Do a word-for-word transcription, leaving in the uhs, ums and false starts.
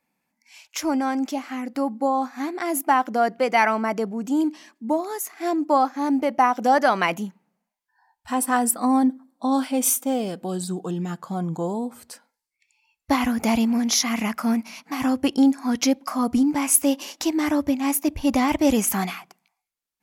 چنان که هر دو با هم از بغداد به در آمده بودیم، باز هم با هم به بغداد آمدیم. پس از آن آهسته با ذوالمکان گفت: برادرمان شرکان مرا به این حاجب کابین بسته که مرا به نزد پدر برساند.